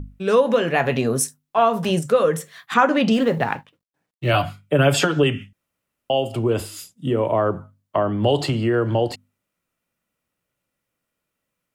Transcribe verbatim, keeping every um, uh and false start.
global revenues of these goods. How do we deal with that? Yeah. And I've certainly involved with, you know, our, our multi-year, multi